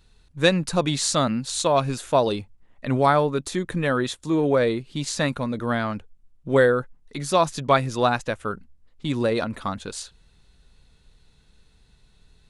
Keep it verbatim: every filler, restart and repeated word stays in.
Then Tubby's son saw his folly, and while the two canaries flew away he sank on the ground, where, exhausted by his last effort, he lay unconscious.